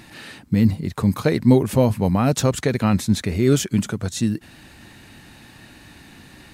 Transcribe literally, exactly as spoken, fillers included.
Men et konkret mål for, hvor meget topskattegrænsen skal hæves, ønsker partiet